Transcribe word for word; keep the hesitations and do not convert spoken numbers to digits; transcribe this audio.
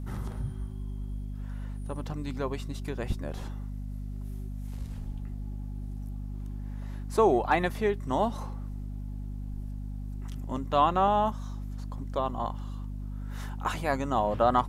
Damit haben die, glaube ich, nicht gerechnet. So, eine fehlt noch. Und danach... Was kommt danach? Ach ja, genau. Danach